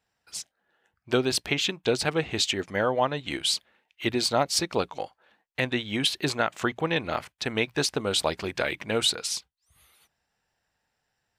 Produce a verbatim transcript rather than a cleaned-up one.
Though this patient does have a history of marijuana use, it is not cyclical, and the use is not frequent enough to make this the most likely diagnosis.